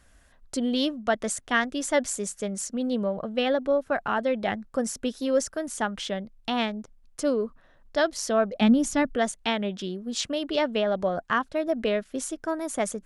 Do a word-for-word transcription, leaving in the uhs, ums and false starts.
to live but a scanty subsistence minimum available for other than conspicuous consumption, and two. To absorb any surplus energy which may be available after the bare physical necessity